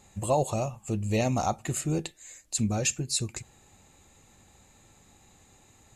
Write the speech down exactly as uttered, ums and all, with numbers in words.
Verbraucher wird Wärme abgeführt, zum Beispiel zur